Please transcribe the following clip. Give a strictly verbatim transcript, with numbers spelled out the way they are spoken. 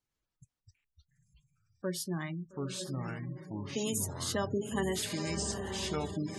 Verse nine. Verse nine. Verse These nine. shall be punished for you. Shall be